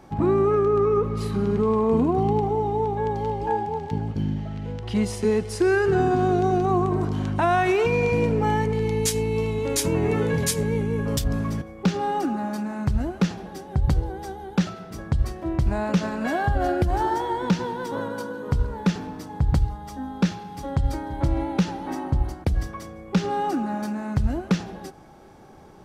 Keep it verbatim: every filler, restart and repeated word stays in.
季節の合間にララララララララ